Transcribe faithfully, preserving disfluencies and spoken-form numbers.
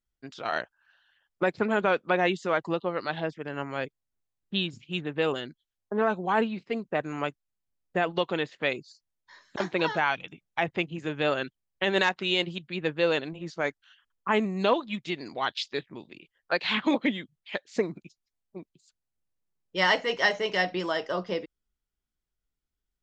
I'm sorry. Like sometimes I like I used to like look over at my husband and I'm like, he's he's a villain. And they're like, why do you think that? And I'm like, that look on his face. Something about it. I think he's a villain. And then at the end he'd be the villain and he's like, I know you didn't watch this movie. Like, how are you guessing these things? Yeah, I think I think I'd be like, okay,